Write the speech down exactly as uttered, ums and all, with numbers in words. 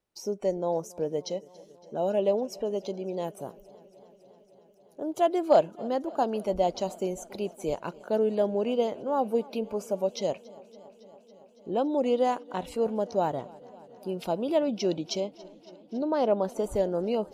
opt sute nouăsprezece, la orele unsprezece dimineața. Într-adevăr, îmi aduc aminte de această inscripție, a cărui lămurire nu a avut timpul să vă cer. Lămurirea ar fi următoarea. Din familia lui Giudice nu mai rămăsese în o mie